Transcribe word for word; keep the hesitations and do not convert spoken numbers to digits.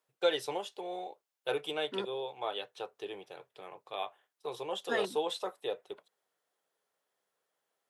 しっかりその人もやる気ないけど、まあやっちゃってるみたいなことなのか、そのその人がはい。そうしたくてやってる